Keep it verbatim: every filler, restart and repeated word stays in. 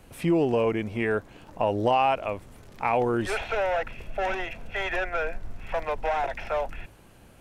fuel load in here, a lot of hours. You're still like forty feet in the from the black, so